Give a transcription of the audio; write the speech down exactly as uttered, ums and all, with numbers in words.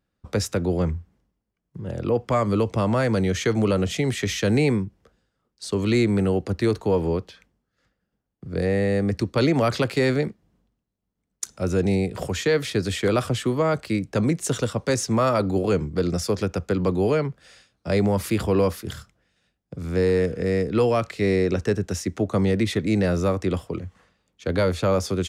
לחפש את הגורם. לא פעם ולא פעמיים אני יושב מול אנשים ששנים סובלים מנוירופתיות כואבות, ומטופלים רק לכאבים. אז אני חושב שזו שאלה חשובה, כי תמיד צריך לחפש מה הגורם, ולנסות לטפל בגורם, האם הוא הפיך או לא הפיך. ולא רק לתת את הסיפוק המיידי של הנה עזרתי לחולה. שאגב אפשר לעשות את